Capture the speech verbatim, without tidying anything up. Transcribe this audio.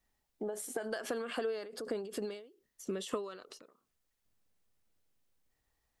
بس صدق فيلم حلو، يا ريته كان جه في دماغي، بس مش هو لا بصراحة.